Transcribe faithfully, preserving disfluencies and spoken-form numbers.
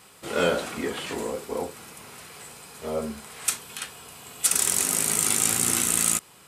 Uh, yes, all right, well. Um,